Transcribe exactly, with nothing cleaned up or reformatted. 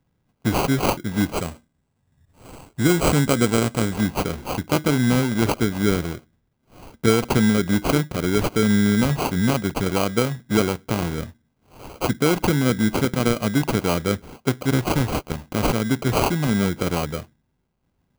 Zisa. Eu sunt adevărata Zisa și tatăl meu este Zere. Pe orice mlădiță care este în mână și nu aduce roadă, el o taie. Și pe orice mlădiță care aduce roadă, te curățește, ca să aduce și mai multă roadă.